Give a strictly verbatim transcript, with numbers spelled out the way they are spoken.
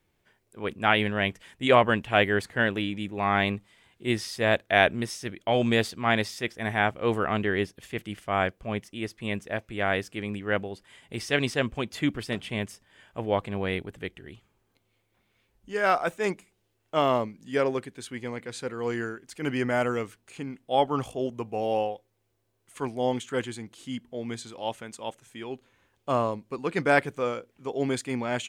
Wait, not even ranked. The Auburn Tigers. Currently, the line is set at Mississippi Ole Miss minus six and a half. Over under is fifty-five points. E S P N's F P I is giving the Rebels a seventy-seven point two percent chance of walking away with the victory. Yeah, I think um, you got to look at this weekend. Like I said earlier, it's going to be a matter of can Auburn hold the ball for long stretches and keep Ole Miss's offense off the field. Um, but looking back at the the Ole Miss game last